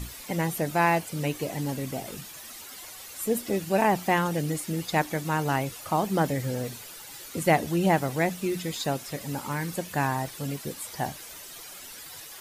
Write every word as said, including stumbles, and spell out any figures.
and I survived to make it another day. Sisters, what I have found in this new chapter of my life, called motherhood, is that we have a refuge or shelter in the arms of God when it gets tough.